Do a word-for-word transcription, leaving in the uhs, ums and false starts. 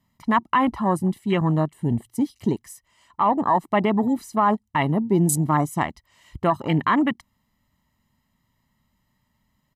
Knapp eintausendvierhundertfünfzig Klicks. Augen auf bei der Berufswahl, eine Binsenweisheit. Doch in Anbetracht